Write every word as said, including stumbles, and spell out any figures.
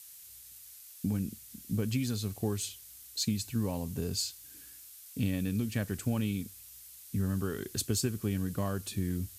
when, but Jesus, of course, sees through all of this. And in Luke chapter twenty, you remember specifically in regard to